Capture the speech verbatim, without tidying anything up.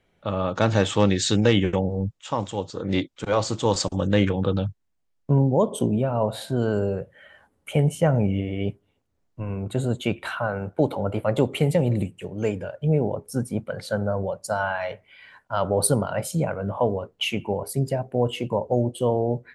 呃，刚才说你是内容创作者，你主要是做什么内容的呢？嗯，我主要是偏向于，嗯，就是去看不同的地方，就偏向于旅游类的。因为我自己本身呢，我在啊、我是马来西亚人，然后我去过新加坡，去过欧洲，